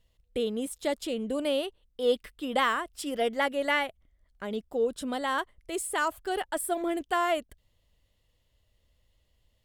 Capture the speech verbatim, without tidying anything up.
टेनिसच्या चेंडूने एक किडा चिरडला गेलाय आणि कोच मला ते साफ कर असं म्हणतायत.